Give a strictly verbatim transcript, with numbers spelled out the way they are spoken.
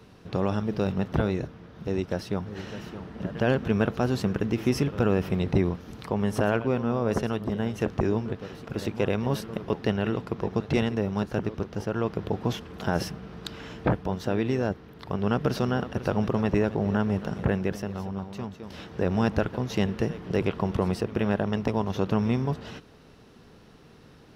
en todos los ámbitos de nuestra vida. Dedicación. Dar el primer paso siempre es difícil, pero definitivo. Comenzar algo de nuevo a veces nos llena de incertidumbre, pero si queremos obtener lo que pocos tienen, debemos estar dispuestos a hacer lo que pocos hacen. Responsabilidad. Cuando una persona está comprometida con una meta, rendirse no es una opción. Debemos estar conscientes de que el compromiso es primeramente con nosotros mismos